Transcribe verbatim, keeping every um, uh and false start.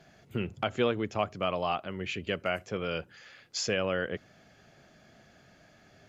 Hmm. I feel like we talked about a lot, and we should get back to the Sailor